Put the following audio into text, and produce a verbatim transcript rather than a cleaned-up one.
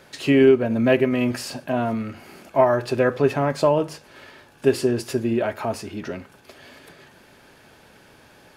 Cube and the Megaminx um, are to their platonic solids. This is to the icosahedron.